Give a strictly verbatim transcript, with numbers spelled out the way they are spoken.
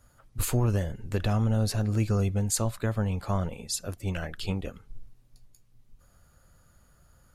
Before then, the Dominoes had legally been self-governing colonies of the United Kingdom.